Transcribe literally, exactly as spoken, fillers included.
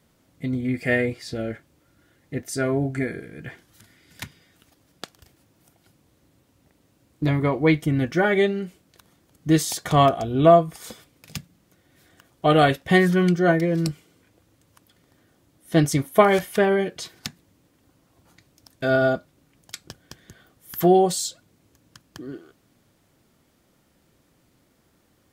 in the U K, so it's all good. Then we've got Waking the Dragon. This card I love. Odd Eyes Pendulum Dragon. Fencing Fire Ferret. Uh, Force